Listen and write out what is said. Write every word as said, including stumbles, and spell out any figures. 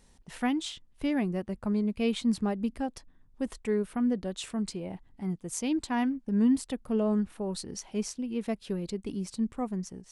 The French, fearing that the communications might be cut, withdrew from the Dutch frontier, and at the same time the Münster Cologne forces hastily evacuated the eastern provinces.